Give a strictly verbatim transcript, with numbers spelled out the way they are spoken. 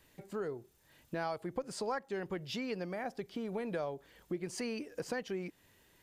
through. Now if we put the selector and put G in the master key window, we can see essentially